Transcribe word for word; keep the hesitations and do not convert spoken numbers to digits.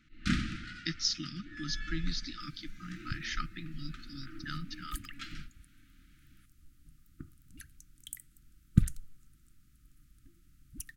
Its lot was previously occupied by a shopping mall called Downtown.